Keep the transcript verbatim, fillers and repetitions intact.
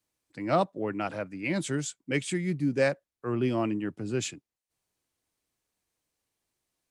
up or not have the answers, make sure you do that early on in your position.